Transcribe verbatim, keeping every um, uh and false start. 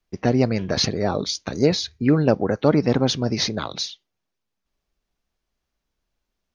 majoritàriament de cereals, tallers i un laboratori d'herbes medicinals.